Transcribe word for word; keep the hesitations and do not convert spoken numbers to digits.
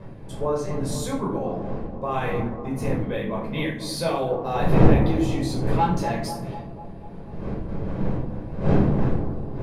was in the Super Bowl by the Tampa Bay Buccaneers. So uh, I think that gives you some context